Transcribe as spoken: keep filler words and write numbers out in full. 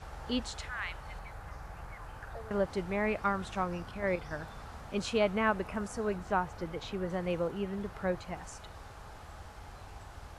Each time, the lifted Mary Armstrong and carried her, and she had now become so exhausted that she was unable even to protest.